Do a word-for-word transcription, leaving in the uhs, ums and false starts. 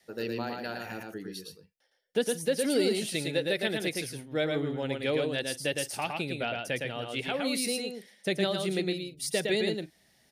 that they might not have previously. That's, that's, that's really interesting. That, that kind of takes us right where we want to go, and that's, that's talking about technology. How are you seeing technology maybe step in and